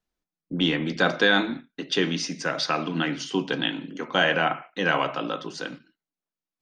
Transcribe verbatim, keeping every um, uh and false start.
Bien bitartean, etxebizitza saldu nahi zutenen jokaera erabat aldatu zen.